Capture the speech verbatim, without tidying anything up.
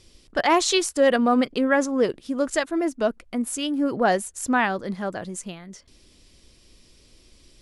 But as she stood a moment irresolute, he looked up from his book, and seeing who it was, smiled and held out his hand.